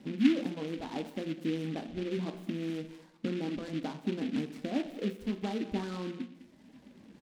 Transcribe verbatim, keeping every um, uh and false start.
and you, Emily, that I've started doing that really helps me remember and document my trips is to write down